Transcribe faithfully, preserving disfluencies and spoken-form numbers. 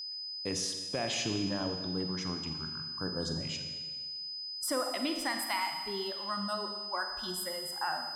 especially now with the labor shortage and great resignation. So it makes sense that the remote work pieces of